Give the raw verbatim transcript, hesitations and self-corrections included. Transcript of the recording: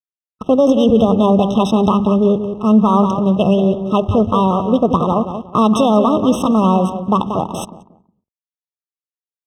For those of you who don't know, that Kesha and Doctor Luke are involved in a very high-profile legal battle. Uh, Jill, why don't you summarize that for us?